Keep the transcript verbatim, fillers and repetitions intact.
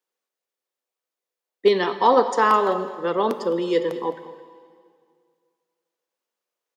Binne alle talen werom te lieden op